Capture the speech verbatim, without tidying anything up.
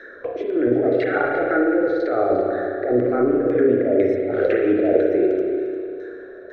Opsiwn yn gweithio ac abanu'r ystod gan blannu y brwydroedd a chreu gerddi.